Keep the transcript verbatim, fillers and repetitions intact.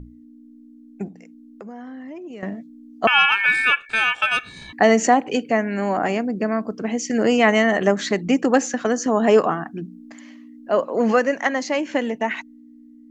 ما هي آه. أنا ساعات إيه كانوا أيام الجامعة كنت باحس إنه إيه يعني أنا لو شدّيته بس خلاص هو هيُقع، أ وبعدين أنا شايفة اللي تحت.